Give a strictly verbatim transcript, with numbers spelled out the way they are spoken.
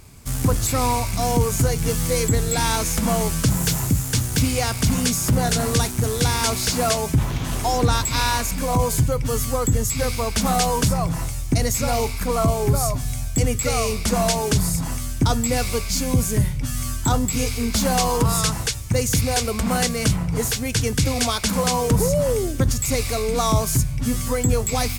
Patron O's are your favorite loud smoke. V I P smelling like a loud show. All our eyes closed, strippers working stripper pose. Go. And it's go. No clothes, go. Anything go. Goes. I'm never choosing, I'm getting chose. Uh. They smell the money, it's reeking through my clothes. Woo. But you take a loss, you bring your wife